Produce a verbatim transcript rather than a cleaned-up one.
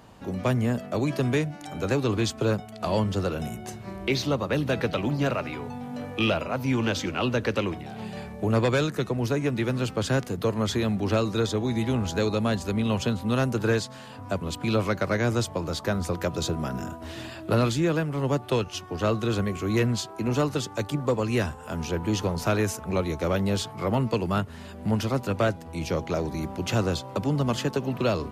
Acompanya avui també de deu del vespre a onze de la nit. És la Babel de Catalunya Ràdio, la Ràdio Nacional de Catalunya. Una Babel que, com us dèiem divendres passat, torna a ser amb vosaltres avui dilluns deu de maig de mil nou-cents noranta-tres amb les piles recarregades pel descans del cap de setmana. L'energia l'hem renovat tots, vosaltres, amics oients, i nosaltres, equip babelià, amb Josep Lluís González, Glòria Cabanyes, Ramon Palomar, Montserrat Trepat i jo, Claudi Puigades, a punt de marxeta cultural.